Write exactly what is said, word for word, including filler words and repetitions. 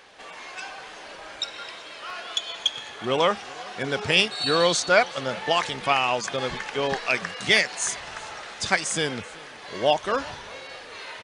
Riller in the paint, Euro step, and then blocking foul is going to go against Tyson Walker.